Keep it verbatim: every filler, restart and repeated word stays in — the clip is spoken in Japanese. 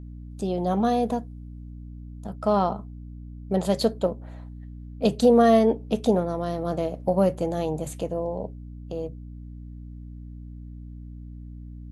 っていう名前だったか、ごめんなさい、ちょっと駅前、駅の名前まで覚えてないんですけど、えー